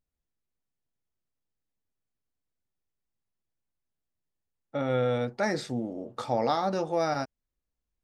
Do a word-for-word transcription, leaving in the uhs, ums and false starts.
呃，袋鼠考拉的话。